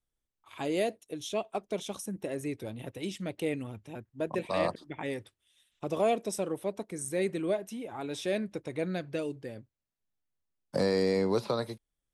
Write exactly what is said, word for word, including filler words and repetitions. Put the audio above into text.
حياة الش... اكتر شخص انت اذيته، يعني هتعيش مكانه، هت... هتبدل الله. حياتك بحياته. هتغير تصرفاتك ازاي دلوقتي علشان تتجنب ده قدام؟ إيه بص انا